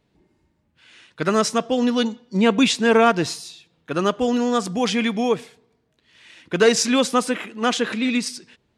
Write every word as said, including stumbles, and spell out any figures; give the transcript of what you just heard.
когда нас наполнила необычная радость, когда наполнила нас Божья любовь, когда из слез наших, наших лились